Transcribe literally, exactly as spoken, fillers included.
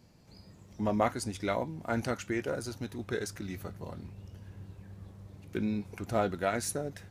Und man mag es nicht glauben, einen Tag später ist es mit U P S geliefert worden. Ich bin total begeistert.